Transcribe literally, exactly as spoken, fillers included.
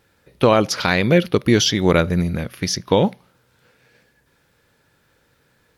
το Alzheimer, το οποίο σίγουρα δεν είναι φυσικό.